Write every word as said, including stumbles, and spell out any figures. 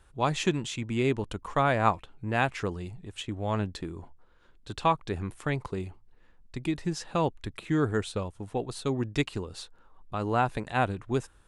Why shouldn't she be able to cry out naturally if she wanted to, to talk to him frankly, to get his help to cure herself of what was so ridiculous by laughing at it with